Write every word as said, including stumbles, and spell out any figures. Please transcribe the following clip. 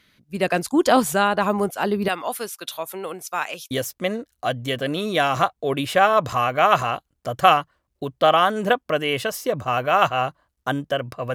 wieder ganz gut aussah. Da haben wir uns alle wieder im Office getroffen und es war echt... Yasmin adyataniyaah Odisha-bhagaah तथा उत्तरान्ध्रप्रदेशस्य भागाः अन्तर्भवन्ति।